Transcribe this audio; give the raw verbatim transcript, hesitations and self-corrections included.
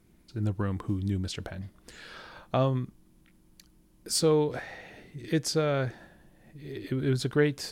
in the room who knew Mister Penn. Um, so it's uh, it, it was a great